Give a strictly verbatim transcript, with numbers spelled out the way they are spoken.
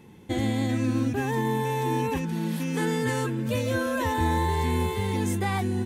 Remember the look in your eyes that